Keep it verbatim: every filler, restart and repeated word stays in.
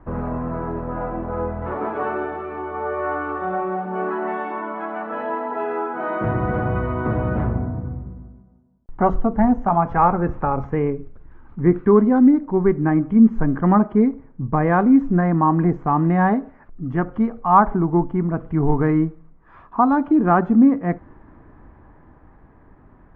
प्रस्तुत हैं समाचार विस्तार से। विक्टोरिया में कोविड नाइन्टीन संक्रमण के बयालीस नए मामले सामने आए, जबकि आठ लोगों की मृत्यु हो गई। हालांकि राज्य में एक